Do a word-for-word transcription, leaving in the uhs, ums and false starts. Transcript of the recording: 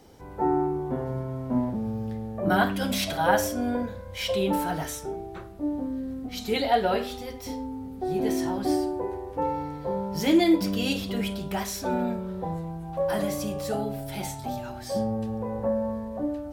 Markt und Straßen stehen verlassen. Still erleuchtet jedes Haus. Sinnend gehe ich durch die Gassen, alles sieht so festlich aus.